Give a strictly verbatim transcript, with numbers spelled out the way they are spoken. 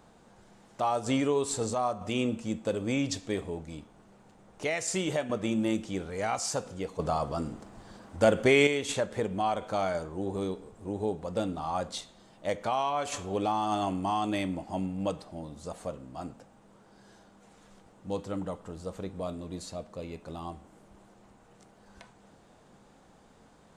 ताज़ीरो सज़ा दीन की तरवीज पे होगी, कैसी है मदीने की रियासत ये खुदाबंद। दरपेश है फिर मारका रूह रूहो बदन आज, ए काश गुलामान मोहम्मद हों ज़फ़रमंद। मोहतरम डॉक्टर ज़फ़र इकबाल नूरी साहब का ये कलाम